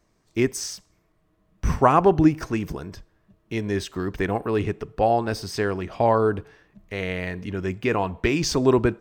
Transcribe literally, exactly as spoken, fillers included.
It's probably Cleveland in this group. They don't really hit the ball necessarily hard, and, you know, they get on base a little bit